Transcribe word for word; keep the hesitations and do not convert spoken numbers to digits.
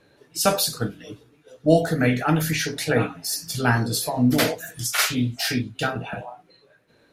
Subsequently, Walker made unofficial claims to land as far north as Tea Tree Gully.